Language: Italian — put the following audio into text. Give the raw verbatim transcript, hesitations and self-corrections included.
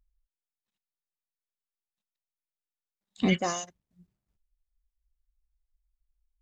Esatto.